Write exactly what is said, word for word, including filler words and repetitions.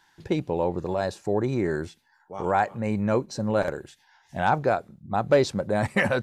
people over the last forty years wow. write me notes and letters. And I've got my basement down here.